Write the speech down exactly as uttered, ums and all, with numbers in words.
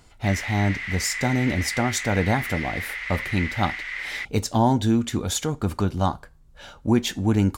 has had the stunning and star-studded afterlife of King Tut. It's all due to a stroke of good luck, which would include